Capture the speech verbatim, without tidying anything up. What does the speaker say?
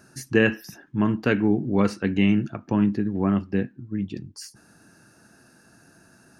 his death, Montagu was again appointed one of the regents.